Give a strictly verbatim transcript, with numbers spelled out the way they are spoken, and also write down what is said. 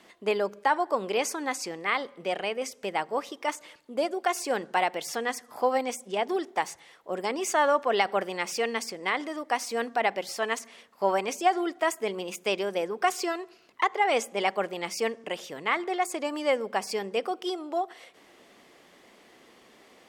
del octavo Congreso Nacional de Redes Pedagógicas de Educación para Personas Jóvenes y Adultas, organizado por la Coordinación Nacional de Educación para Personas Jóvenes y Adultas del Ministerio de Educación, a través de la Coordinación Regional de la Seremi de Educación de Coquimbo,